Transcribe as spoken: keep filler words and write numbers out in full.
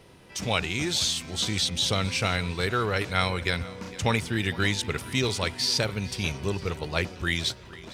twenties. We'll see some sunshine later. Right now, again, twenty-three degrees, but it feels like seventeen. A little bit of a light breeze